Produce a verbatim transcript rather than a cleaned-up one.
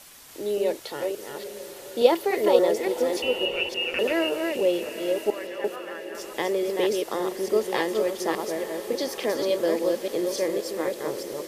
New York Times. The effort known as Google's Underweight and is based on Google's Android software, which is currently available in certain smartphones.